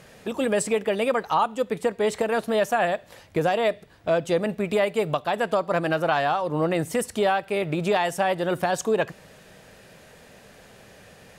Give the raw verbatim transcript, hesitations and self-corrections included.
बिल्कुल इन्वेस्टिगेट कर लेंगे, बट आप जो पिक्चर पेश कर रहे हैं उसमें ऐसा है कि ज़ाहिर है चेयरमैन पीटीआई के एक बाकायदा तौर पर हमें नजर आया और उन्होंने इंसिस्ट किया कि डीजी आईएसआई जनरल फैज़ को ही रख